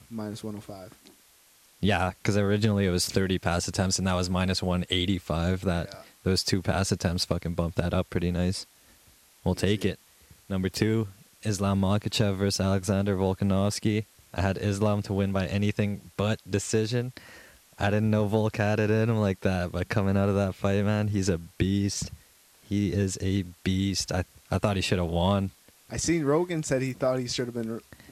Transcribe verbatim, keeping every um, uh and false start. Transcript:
minus one oh five. Yeah, because originally it was thirty pass attempts, and that was minus one eighty-five. That yeah. Those two pass attempts fucking bumped that up pretty nice. We'll take it. Number two, Islam Makhachev versus Alexander Volkanovski. I had Islam to win by anything but decision. I didn't know Volk had it in him like that, but coming out of that fight, man, he's a beast. He is a beast. I I thought he should have won. I seen Rogan said he thought he should have been